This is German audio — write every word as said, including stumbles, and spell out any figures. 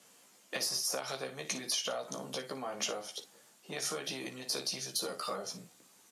Es ist Sache der Mitgliedstaaten und der Gemeinschaft, hierfür die Initiative zu ergreifen.